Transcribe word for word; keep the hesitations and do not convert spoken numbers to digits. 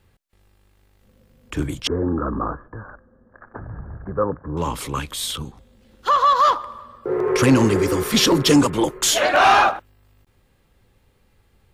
To be Jenga master. Develop love like soup. Train only with official Jenga blocks. Jenga!